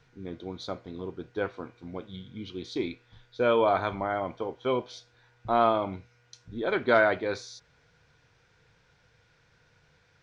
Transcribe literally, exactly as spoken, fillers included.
you know, doing something a little bit different from what you usually see. So I have my eye on Phillip Phillips. Um, the other guy, I guess,